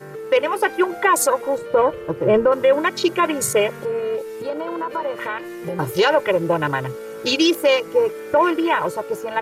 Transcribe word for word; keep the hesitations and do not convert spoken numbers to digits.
tenemos aquí un caso justo okay. en donde una chica dice que tiene una pareja demasiado querendona, mana. Y dice que todo el día, o sea, que si en la